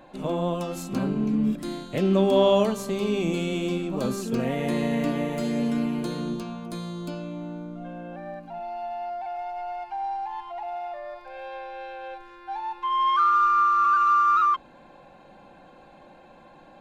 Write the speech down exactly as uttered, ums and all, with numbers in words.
Horseman in the wars he was slain.